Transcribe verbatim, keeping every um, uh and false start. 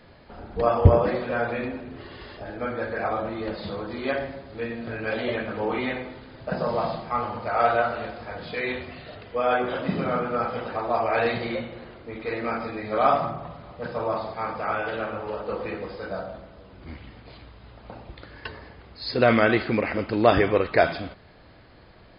وهو ضيفنا من المملكة العربية السعودية من المدينة النبوية. أسأل الله سبحانه وتعالى أن يفتح الشيخ ويحدثنا بما فتح الله عليه من كلمات النيرات. نسأل الله سبحانه وتعالى لنا له التوفيق والسداد. السلام عليكم ورحمة الله وبركاته.